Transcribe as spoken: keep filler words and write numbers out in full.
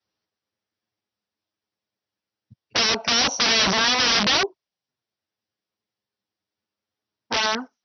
Okay, समझ में यादव। हाँ